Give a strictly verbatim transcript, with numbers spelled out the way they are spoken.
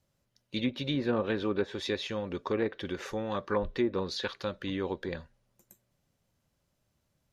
Il utilise un réseau d'associations de collecte de fonds implanté dans certains pays européens.